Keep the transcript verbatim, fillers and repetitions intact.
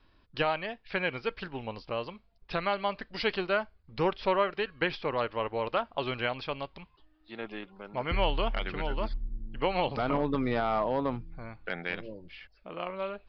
Yani fenerinize pil bulmanız lazım. Temel mantık bu şekilde. dört survivor değil beş survivor var bu arada. Az önce yanlış anlattım. Yine değilim ben de. Mami mi oldu? Hadi kim oldu? İbo mu oldu? Ben oldum ya oğlum. He. Ben değilim. Olmuş. Hadi abi hadi.